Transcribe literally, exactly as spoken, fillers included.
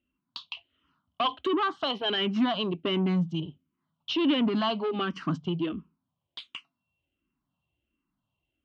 October first na Nigeria Independence Day. Children dey like go march for stadium.